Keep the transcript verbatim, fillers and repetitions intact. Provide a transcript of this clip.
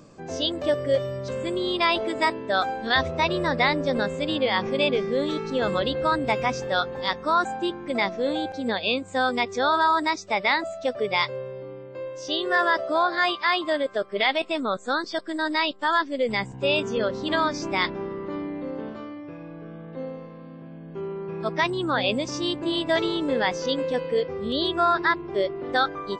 新曲、Kiss Me Like That はふたりの男女のスリルあふれる雰囲気を盛り込んだ歌詞と、アコースティックな雰囲気の演奏が調和をなしたダンス曲だ。神話は後輩アイドルと比べても遜色のないパワフルなステージを披露した。他にも エヌシーティー ドリームは新曲、We Go Up と、い